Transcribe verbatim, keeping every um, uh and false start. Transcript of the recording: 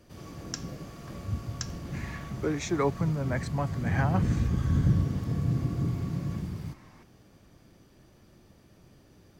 But it should open the next month and a half.